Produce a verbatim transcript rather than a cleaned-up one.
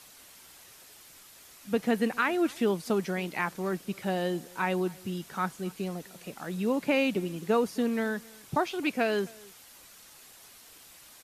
Because then I would feel so drained afterwards because I would be constantly feeling like, okay, are you okay? Do we need to go sooner? Partially because